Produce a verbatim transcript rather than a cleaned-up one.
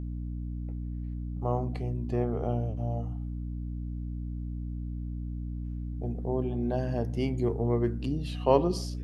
ممكن تبقى بنقول إنها هتيجي وما بتجيش خالص.